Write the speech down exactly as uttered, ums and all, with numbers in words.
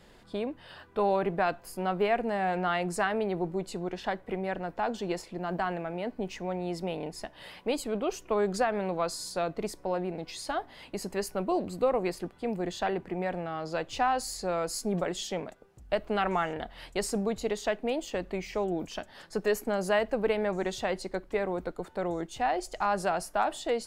то, ребят, наверное, на экзамене вы будете его решать примерно так же, если на данный момент ничего не изменится. Имейте в виду, что экзамен у вас три с половиной часа, и, соответственно, было бы здорово, если бы Ким вы решали примерно за час с небольшим. Это нормально. Если будете решать меньше, это еще лучше. Соответственно, за это время вы решаете как первую, так и вторую часть, а за оставшееся